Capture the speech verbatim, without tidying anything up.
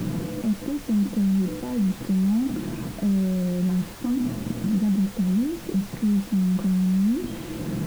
Est-ce que ça ne serait pas justement euh, la fin d'Adultarius? Est-ce que c'est encore mieux?